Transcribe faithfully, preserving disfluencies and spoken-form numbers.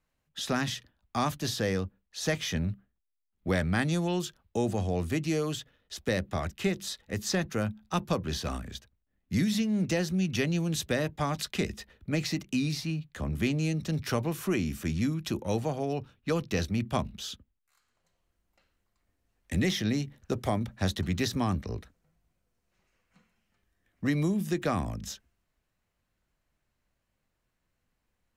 slash after sale section where manuals, overhaul videos, spare part kits, et cetera are publicized. Using Desmi Genuine Spare Parts Kit makes it easy, convenient and trouble-free for you to overhaul your Desmi pumps. Initially, the pump has to be dismantled. Remove the guards.